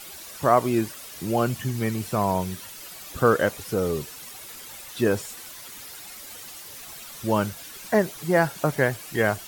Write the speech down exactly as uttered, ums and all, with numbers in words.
probably is one too many songs per episode. Just one. And yeah, okay, yeah,